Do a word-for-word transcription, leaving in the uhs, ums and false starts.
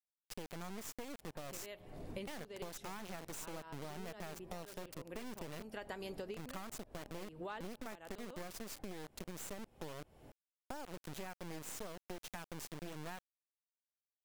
taken on the stage with us. And of course, I have to select one that has all sorts of things in it, and consequently, leave my pretty dresses here to be sent for, all with the Japanese silk, which happens to be in that